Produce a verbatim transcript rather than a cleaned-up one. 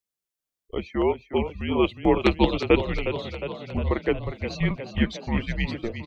Això vol obrir les portes dels Estats Units al mercat difícil i exclusivista.